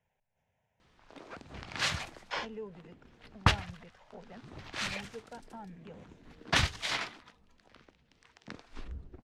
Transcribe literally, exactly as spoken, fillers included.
Людвиг ван Бетховен. Музыка ангелов.